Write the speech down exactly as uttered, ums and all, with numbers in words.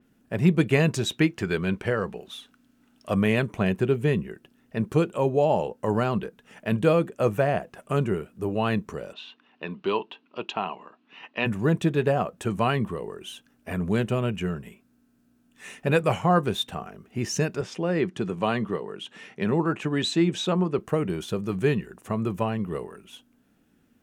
And he began to speak to them in parables. A man planted a vineyard, and put a wall around it, and dug a vat under the winepress, and built a tower, and rented it out to vine-growers, and went on a journey. And at the harvest time he sent a slave to the vine-growers, in order to receive some of the produce of the vineyard from the vine-growers.